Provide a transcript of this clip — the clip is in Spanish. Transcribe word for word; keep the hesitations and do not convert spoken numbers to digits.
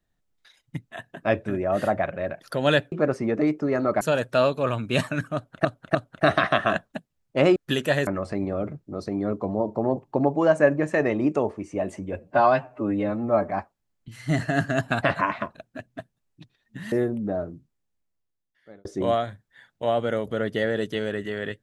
a estudiar otra carrera. ¿Cómo le Pero si yo estoy estudiando acá. explico al Estado colombiano? Ey, Explicas eso. no señor, no señor, ¿cómo, cómo, cómo pude hacer yo ese delito oficial si yo estaba estudiando acá? Verdad. Pero sí. Oa, oa, pero, pero chévere, chévere, chévere.